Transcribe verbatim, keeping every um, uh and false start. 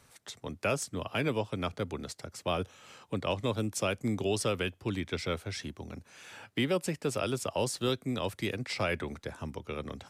Und das nur eine Woche nach der Bundestagswahl und auch noch in Zeiten großer weltpolitischer Verschiebungen. Wie wird sich das alles auswirken auf die Entscheidung der Hamburgerinnen und